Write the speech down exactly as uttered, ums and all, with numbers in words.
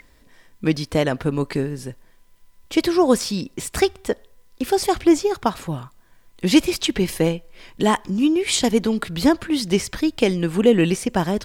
me dit-elle un peu moqueuse. « Tu es toujours aussi stricte. Il faut se faire plaisir parfois. » J'étais stupéfait. La nunuche avait donc bien plus d'esprit qu'elle ne voulait le laisser paraître